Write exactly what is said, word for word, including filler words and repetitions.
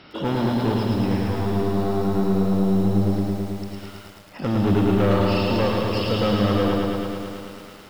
الحمد لله والصلاة والسلام على